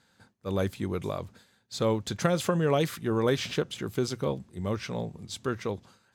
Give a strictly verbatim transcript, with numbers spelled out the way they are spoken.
the life you would love. So to transform your life, your relationships, your physical, emotional, and spiritual